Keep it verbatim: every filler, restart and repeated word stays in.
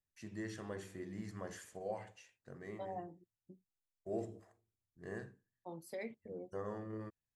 te deixa mais feliz, mais forte também, né? É, Corpo, né? com certeza.